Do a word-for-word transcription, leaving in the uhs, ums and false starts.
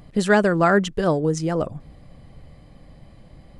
His rather large bill was yellow.